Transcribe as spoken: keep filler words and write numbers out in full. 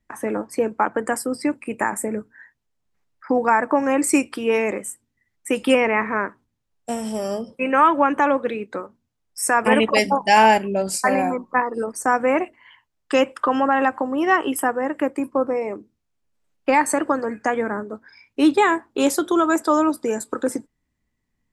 Hácelo. Si el papel está sucio, quítaselo. Jugar con él si quieres. Si quieres, ajá. Ajá. Y no aguanta los gritos. Saber cómo Alimentarlo, o sea, alimentarlo. Saber qué, cómo darle la comida y saber qué tipo de, qué hacer cuando él está llorando. Y ya, y eso tú lo ves todos los días, porque si